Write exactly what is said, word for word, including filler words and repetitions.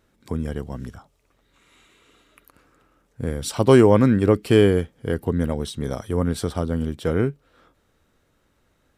논의하려고 합니다. 예, 사도 요한은 이렇게 권면하고 있습니다. 요한일서 사 장 일 절